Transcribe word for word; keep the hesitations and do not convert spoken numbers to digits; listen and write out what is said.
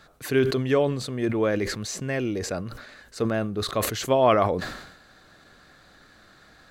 Förutom Jon som ju då är liksom snällisen som ändå ska försvara honom.